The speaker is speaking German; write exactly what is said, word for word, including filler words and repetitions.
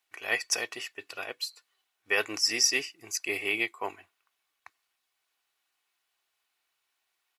gleichzeitig betreibst, werden sie sich ins Gehege kommen.